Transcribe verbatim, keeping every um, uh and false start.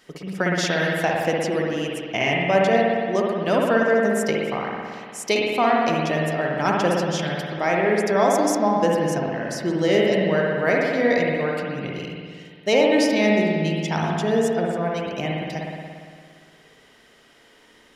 Looking for insurance that fits your needs and budget? Look no further than State Farm. State Farm agents are not just insurance providers, they're also small business owners who live and work right here in your community. They understand the unique challenges of running and protecting